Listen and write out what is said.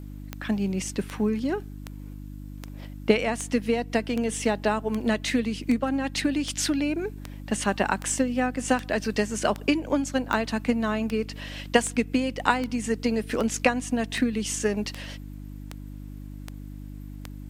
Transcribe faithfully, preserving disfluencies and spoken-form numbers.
Kann die nächste Folie? Der erste Wert, da ging es ja darum, natürlich übernatürlich zu leben. Das hatte Axel ja gesagt, also dass es auch in unseren Alltag hineingeht. Das Gebet, all diese Dinge für uns ganz natürlich sind.